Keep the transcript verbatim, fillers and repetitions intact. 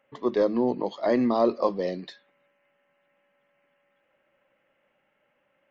Dort wird er nur noch einmal erwähnt.